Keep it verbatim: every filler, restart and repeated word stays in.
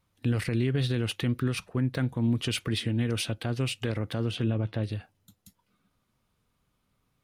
Los relieves de los templos cuentan con muchos prisioneros atados derrotados en la batalla.